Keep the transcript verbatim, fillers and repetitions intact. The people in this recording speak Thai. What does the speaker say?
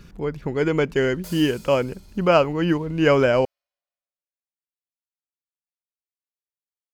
ปกติผมก็จะมาเจอพี่ตอนเนี้ยที่บ้านผมก็อยู่คนเดียวแล้ว